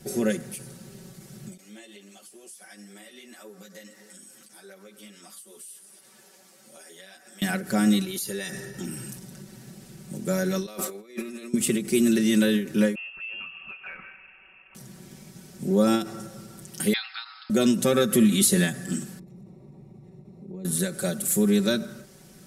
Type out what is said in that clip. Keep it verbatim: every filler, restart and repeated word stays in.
خرج من مال مخصوص عن مال أو بدن على وجه مخصوص، وهي من أركان الإسلام. وقال الله: فويل للمشركين الذين لا. وهي قنطرة الإسلام. والزكاة فرضت